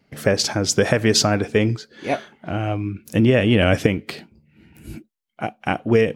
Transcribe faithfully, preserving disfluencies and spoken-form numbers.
Fest has the heavier side of things. Yep. Um, and yeah, you know, I think uh, we're